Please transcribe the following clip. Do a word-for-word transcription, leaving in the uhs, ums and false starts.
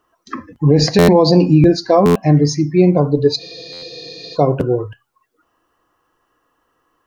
Weston was an Eagle Scout and recipient of the District Scout Award.